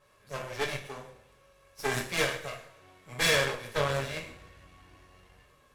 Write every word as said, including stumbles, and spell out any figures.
Don Miguelito se despierta, ve a los que estaban allí